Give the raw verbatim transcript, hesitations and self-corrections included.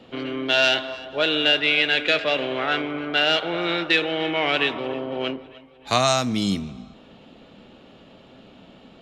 والذين كفروا عما أنذروا معرضون. حامیم.